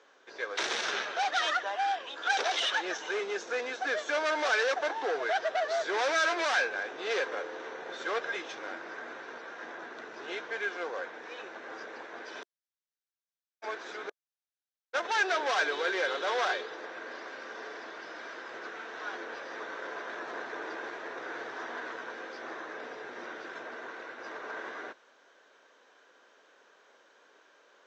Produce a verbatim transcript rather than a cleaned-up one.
Сделать. Не ссы, не ссы, не ссы. Все нормально, я портовый. Все нормально. Не это. Все отлично. Не переживай. Вот сюда. Давай навалю, Валера, давай.